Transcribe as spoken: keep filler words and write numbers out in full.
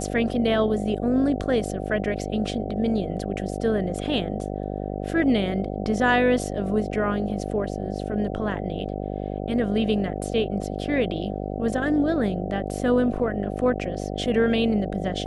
Frankendale was the only place of Frederick's ancient dominions which was still in his hands, Ferdinand, desirous of withdrawing his forces from the Palatinate and of leaving that state in security, was unwilling that so important a fortress should remain in the possession